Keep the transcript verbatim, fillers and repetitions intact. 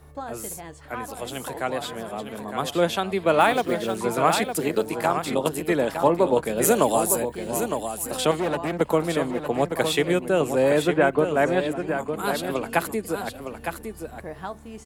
אז אני זוכר שאני מחכה לי השמירה, וממש לא ישנתי בלילה בגלל זה, זה ממש הטריד אותי, קמתי, לא רציתי לאכול בבוקר, איזה נורא זה, איזה נורא זה. תחשוב ילדים בכל מיני מקומות קשים יותר, זה איזה דאגות להם יש, ממש, אבל לקחתי את זה, אבל לקחתי את זה.